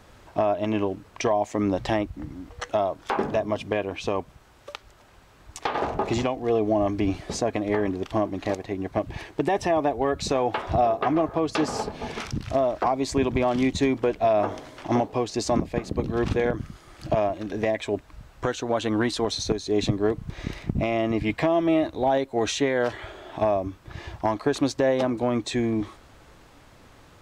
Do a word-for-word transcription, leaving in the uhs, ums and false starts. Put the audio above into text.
uh, and it'll draw from the tank uh, that much better. So, because you don't really want to be sucking air into the pump and cavitating your pump. But that's how that works. So uh, I'm going to post this. Uh, obviously, it'll be on YouTube, but uh, I'm going to post this on the Facebook group there, uh, in the actual Pressure Washing Resource Association group. And if you comment, like, or share um, on Christmas Day, I'm going to